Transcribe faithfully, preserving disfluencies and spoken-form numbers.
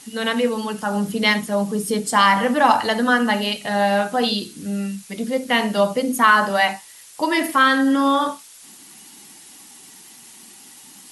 non avevo molta confidenza con questi H R, però la domanda che eh, poi mh, riflettendo ho pensato è come fanno